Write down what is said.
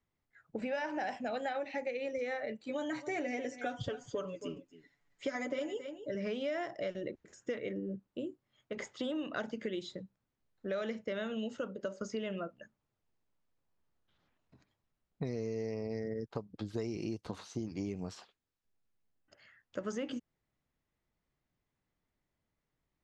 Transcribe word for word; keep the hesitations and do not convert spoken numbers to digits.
وفي بقى احنا احنا قلنا اول حاجه ايه، اللي هي القيمه النحتيه اللي هي السكراتشر فورم دي. في حاجه تاني اللي هي ال ال ايه اكستريم ارتكوليشن، اللي هو الاهتمام المفرط بتفاصيل المبنى. إيه طب زي ايه؟ تفاصيل ايه مثلا؟ تفاصيل